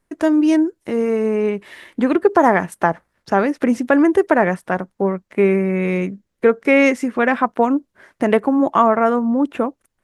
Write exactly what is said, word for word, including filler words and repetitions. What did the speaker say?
También, eh, yo creo que para gastar, ¿sabes? Principalmente para gastar, porque creo que si fuera a Japón, tendría como ahorrado mucho